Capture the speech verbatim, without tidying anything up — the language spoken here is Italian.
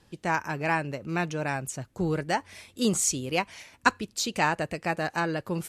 a grande maggioranza curda in Siria, appiccicata, attaccata al confine